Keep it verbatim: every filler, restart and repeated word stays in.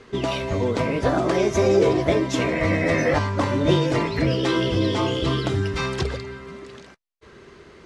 Oh, there's always an adventure up on Laser Creek.